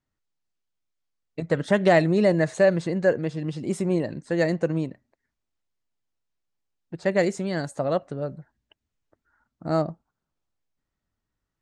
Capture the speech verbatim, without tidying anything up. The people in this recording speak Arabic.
انت بتشجع الميلان نفسها، مش انتر، مش مش الاي سي ميلان، بتشجع انتر ميلان. بتشجع الاي سي ميلان، انا استغربت برضه. اه.